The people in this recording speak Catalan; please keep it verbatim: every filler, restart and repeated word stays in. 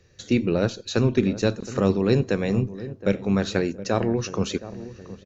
comestibles s'han utilitzat fraudulentament per comercialitzar-los com si